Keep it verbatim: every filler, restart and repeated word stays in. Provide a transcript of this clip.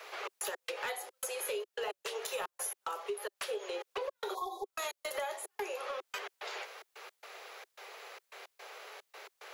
Sorry, I suppose you say like you can't stop, it's a pendant. I'm not going to go that, sorry.